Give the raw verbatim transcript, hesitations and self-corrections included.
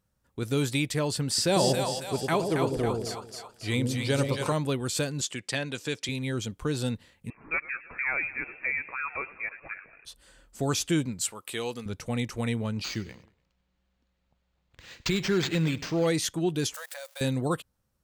With those details himself, without the reports, James and Jennifer Crumbley were sentenced to ten to fifteen years in prison. Four students were killed in the twenty twenty-one shooting. Teachers in the Troy School District have been working